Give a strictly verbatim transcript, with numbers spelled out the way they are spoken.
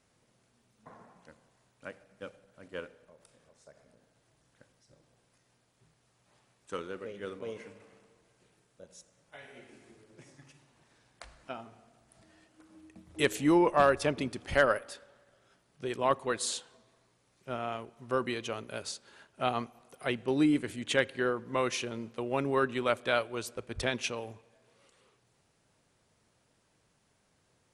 Okay. I, yep, I get it. Okay, I'll second it. Okay. So, so does everybody wait, hear the wait. motion? Let's. I hate to do this. um, if you are attempting to parrot the law court's uh, verbiage on this, um, I believe if you check your motion, the one word you left out was the potential